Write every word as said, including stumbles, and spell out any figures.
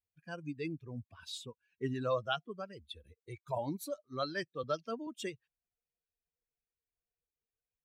marcarvi dentro un passo e gliel'ho dato da leggere e Conz l'ha letto ad alta voce